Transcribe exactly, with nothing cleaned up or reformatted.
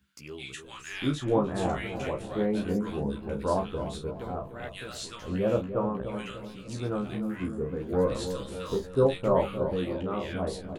deal with this. Each one asked what strange influence had brought them to this house, and yet astonished, even uneasy though they were, they still felt that they were not like